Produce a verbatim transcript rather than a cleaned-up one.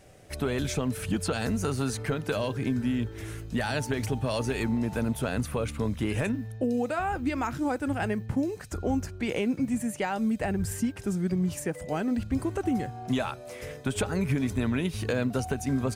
Aktuell schon vier zu eins, also es könnte auch in die Jahreswechselpause eben mit einem zu eins Vorsprung gehen. Oder wir machen heute noch einen Punkt und beenden dieses Jahr mit einem Sieg. Das würde mich sehr freuen und ich bin guter Dinge. Ja, du hast schon angekündigt nämlich, dass da jetzt irgendwas